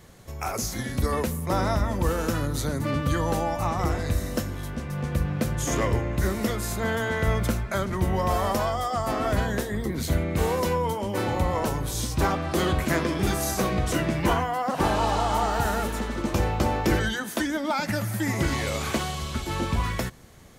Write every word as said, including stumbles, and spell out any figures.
I see the flowers in your eyes, so innocent and wise. Oh, stop, look, and listen to my heart. Do you feel like I feel?